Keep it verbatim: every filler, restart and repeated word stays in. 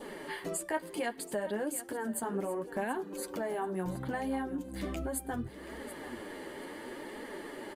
Z kartki A cztery skręcam rurkę, sklejam ją klejem, następnie